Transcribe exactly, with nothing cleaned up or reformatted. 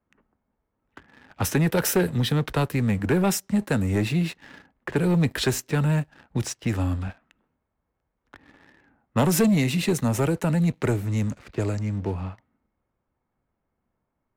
A stejně tak se můžeme ptát i my, kde je vlastně ten Ježíš, kterého my křesťané uctíváme. Narození Ježíše z Nazareta není prvním vtělením Boha.